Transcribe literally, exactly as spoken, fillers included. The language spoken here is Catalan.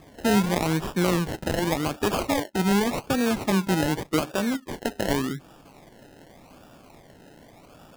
Fins anys menys per ella mateixa i només tenia sentiments platònics cap a ell.